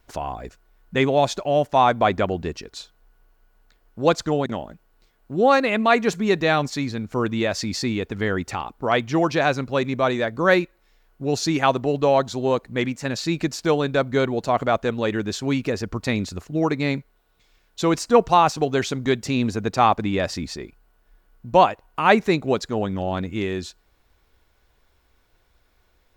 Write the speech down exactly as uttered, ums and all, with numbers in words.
five. They lost all five by double digits. What's going on? One, it might just be a down season for the S E C at the very top, right? Georgia hasn't played anybody that great. We'll see how the Bulldogs look. Maybe Tennessee could still end up good. We'll talk about them later this week as it pertains to the Florida game. So it's still possible there's some good teams at the top of the S E C. But I think what's going on is